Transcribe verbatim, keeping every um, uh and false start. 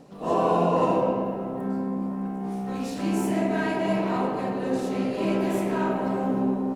Ich schließe meine Augen, lösche jedes Grauen.